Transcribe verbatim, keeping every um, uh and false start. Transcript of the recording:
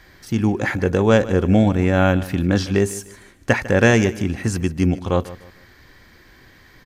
يمثل إحدى دوائر مونريال في المجلس تحت راية الحزب الديمقراطي.